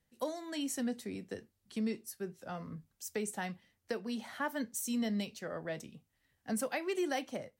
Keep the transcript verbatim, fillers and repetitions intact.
The only symmetry that commutes with um, space-time that we haven't seen in nature already. And so I really like it.